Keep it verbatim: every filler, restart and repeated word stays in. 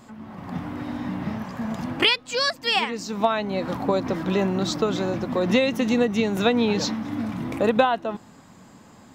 Предчувствие! Переживание какое-то, блин, ну что же это такое? девять один один, звонишь. Ребята.